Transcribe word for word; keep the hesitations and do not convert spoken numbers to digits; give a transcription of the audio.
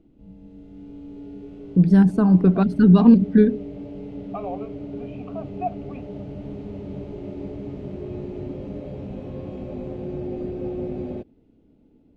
Ou bien ça, on peut pas le savoir non plus. Alors, le, le chiffre sept, oui.